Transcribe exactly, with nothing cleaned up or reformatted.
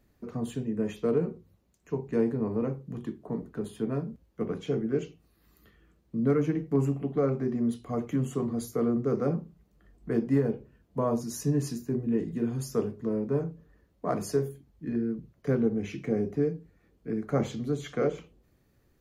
Tansiyon ilaçları çok yaygın olarak bu tip komplikasyona yol açabilir. Nörojenik bozukluklar dediğimiz Parkinson hastalığında da ve diğer bazı sinir sistemiyle ilgili hastalıklarda maalesef e, terleme şikayeti e, karşımıza çıkar.